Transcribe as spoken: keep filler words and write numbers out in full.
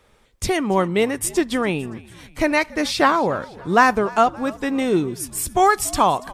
ten more minutes to dream. Connect the shower. Lather up with the news, sports talk,